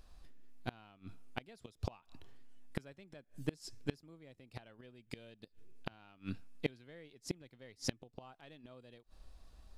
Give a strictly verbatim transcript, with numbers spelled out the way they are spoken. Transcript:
um, I guess, was plot. Because I think that this this movie, I think, had a really good. Um, it was a very. It seemed like a very simple plot. I didn't know that it